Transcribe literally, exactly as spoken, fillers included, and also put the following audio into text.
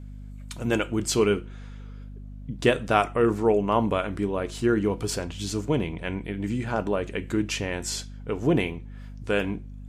And then it would sort of get that overall number and be like, here are your percentages of winning. And, and if you had like a good chance of winning, then